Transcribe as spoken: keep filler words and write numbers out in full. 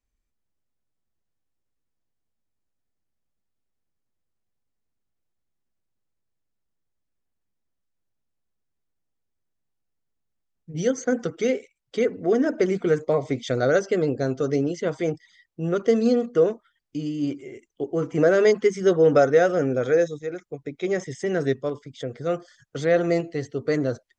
Dios santo, qué, qué buena película es Pulp Fiction. La verdad es que me encantó de inicio a fin. No te miento, y eh, u- últimamente he sido bombardeado en las redes sociales con pequeñas escenas de Pulp Fiction que son realmente estupendas.